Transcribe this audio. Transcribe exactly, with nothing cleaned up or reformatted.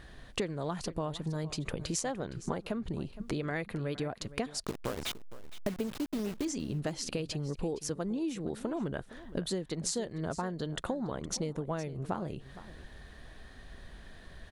During the latter part of nineteen twenty-seven, my company, the American Radioactive Gas Corporation, had been keeping me busy investigating reports of unusual phenomena observed in certain abandoned coal mines near the Wyoming Valley.